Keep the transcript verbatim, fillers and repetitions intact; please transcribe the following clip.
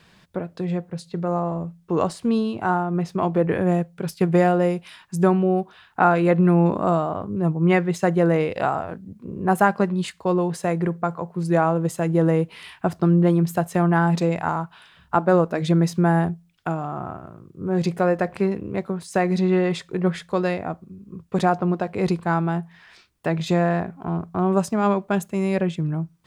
protože prostě bylo půl osmý a my jsme obě dvě prostě vyjeli z domu. Jednu, nebo mě vysadili na základní školu, ségru pak o kus dál vysadili v tom denním stacionáři a, a bylo. Takže my jsme uh, říkali taky jako ségři, že do školy a pořád tomu tak i říkáme. Takže uh, vlastně máme úplně stejný režim, no.